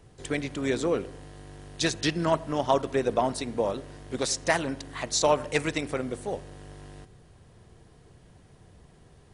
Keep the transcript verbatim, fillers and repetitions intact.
twenty-two years old, just did not know how to play the bouncing ball because talent had solved everything for him before.